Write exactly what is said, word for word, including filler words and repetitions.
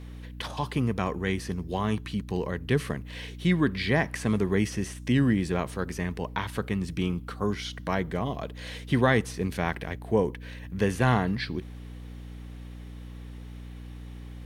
talking about race and why people are different. He rejects some of the racist theories about, for example, Africans being cursed by God. He writes, in fact, I quote, "The Zanj,"